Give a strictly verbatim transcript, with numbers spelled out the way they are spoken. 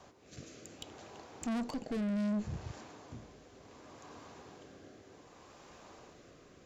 ну как умные